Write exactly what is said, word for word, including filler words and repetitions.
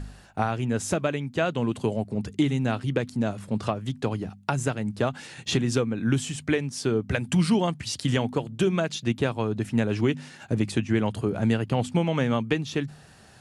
À Aryna Sabalenka, dans l'autre rencontre, Elena Rybakina affrontera Victoria Azarenka. Chez les hommes, le suspense plane toujours, hein, puisqu'il y a encore deux matchs d'écart de finale à jouer, avec ce duel entre Américains en ce moment même, hein, Ben Shelton